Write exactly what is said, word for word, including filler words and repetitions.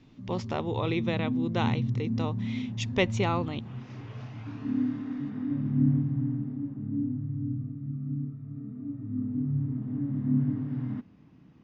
postavu Olivera Wooda aj v tejto špeciálnej.